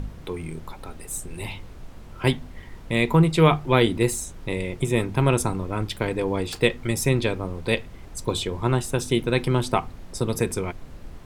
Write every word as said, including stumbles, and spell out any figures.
という方ですね。はい、えー、こんにちは、Y です。えー、以前田村さんのランチ会でお会いしてメッセンジャーなので少しお話しさせていただきました。その説は